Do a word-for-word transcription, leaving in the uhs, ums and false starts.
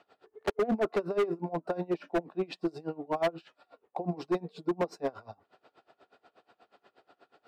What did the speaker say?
ou uma cadeia de montanhas com cristas irregulares como os dentes de uma serra.